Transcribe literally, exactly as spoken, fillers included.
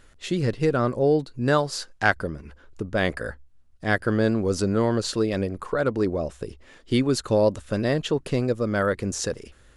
She had hit on old Nels Ackerman, the banker. Ackerman was enormously and incredibly wealthy. He was called the financial king of American City.